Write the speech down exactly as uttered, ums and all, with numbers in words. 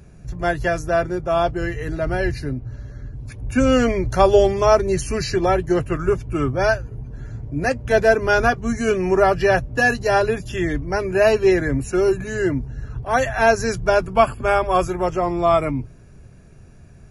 mərkəzlərini daha böyük eləmək üçün bütün kolonlar, nisuşilər götürülübdür və nə qədər mənə bugün müraciətlər gəlir ki, mən rəy verim, söyləyim. Ay əziz, bədbaxt mənim Azərbaycanlılarım.